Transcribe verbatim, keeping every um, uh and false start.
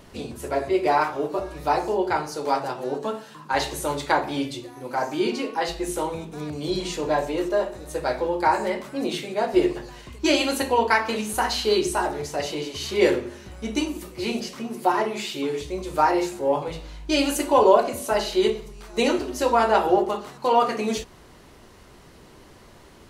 Você vai pegar a roupa e vai colocar no seu guarda-roupa. As que são de cabide no cabide, as que são em, em nicho ou gaveta, você vai colocar, né, em nicho e gaveta. E aí você colocar aqueles sachês, sabe? Os sachês de cheiro. E tem, gente, tem vários cheiros, tem de várias formas. E aí você coloca esse sachê dentro do seu guarda-roupa, coloca, tem os...